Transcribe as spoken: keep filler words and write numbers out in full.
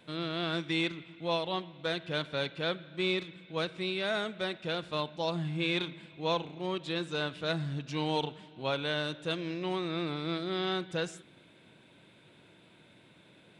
فأنذر وربك فكبر وثيابك فطهر والرجز فاهجر ولا تمنن تستكبر